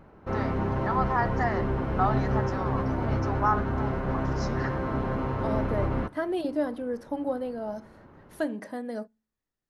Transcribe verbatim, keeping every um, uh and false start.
对，然后他在牢里，他就后面就挖了个洞跑出去了。哦，对，他那一段就是通过那个粪坑那个